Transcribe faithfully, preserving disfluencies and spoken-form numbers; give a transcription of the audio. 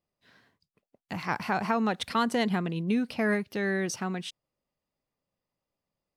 How how how much content, how many new characters, how much